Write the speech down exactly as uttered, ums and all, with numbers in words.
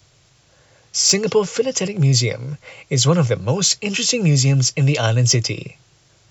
Singapore Philatelic Museum is one of the most interesting museums in the island city.